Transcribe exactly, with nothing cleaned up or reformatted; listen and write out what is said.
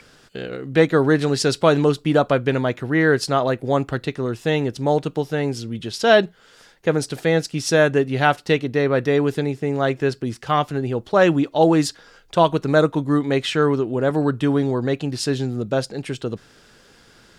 Uh, Baker originally says, probably the most beat up I've been in my career. It's not like one particular thing. It's multiple things, as we just said. Kevin Stefanski said that you have to take it day by day with anything like this, but he's confident he'll play. We always talk with the medical group, make sure that whatever we're doing, we're making decisions in the best interest of the